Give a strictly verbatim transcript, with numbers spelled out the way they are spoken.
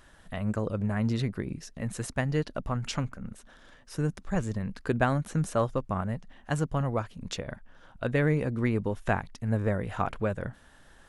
angle of ninety degrees and suspend it upon trunkins, so that the president could balance himself upon it as upon a rocking chair, a very agreeable fact in the very hot weather.